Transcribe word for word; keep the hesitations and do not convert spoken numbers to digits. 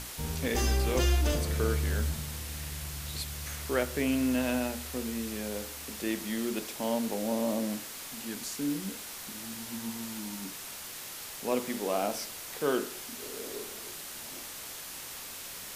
Okay, what's up? It's Kurt here. Just prepping uh, for the, uh, the debut of the Tom DeLonge Gibson. Ooh. A lot of people ask, Kurt, uh,